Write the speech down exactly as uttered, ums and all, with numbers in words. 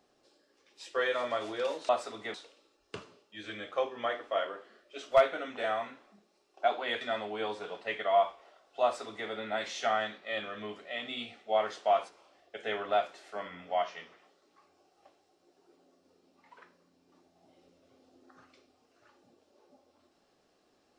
Spray it on my wheels. Plus it'll give, using the Cobra microfiber, just wiping them down. That way if it's on the wheels it'll take it off. Plus it'll give it a nice shine and remove any water spots if they were left from washing.